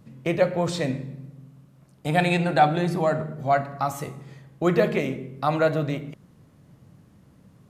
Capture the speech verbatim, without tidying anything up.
এটা কোশ্চেন, এখানে কিন্তু ডাব্লিউএইচ ওয়ার্ড হোয়াট আছে, ওইটাকেই আমরা যদি